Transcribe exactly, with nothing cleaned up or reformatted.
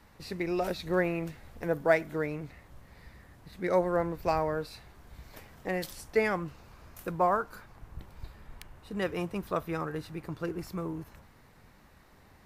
It should be lush green and a bright green. It should be overrun with flowers. And its stem, the bark, shouldn't have anything fluffy on it. It should be completely smooth.